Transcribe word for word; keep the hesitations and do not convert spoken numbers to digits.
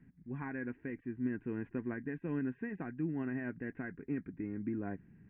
how that affects his mental and stuff like that. So in a sense, I do want to have that type of empathy and be like,